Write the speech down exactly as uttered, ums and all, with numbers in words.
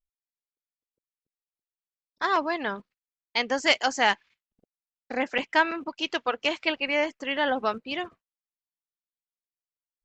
Ah, bueno. Entonces, o sea, refrescame un poquito, ¿por qué es que él quería destruir a los vampiros?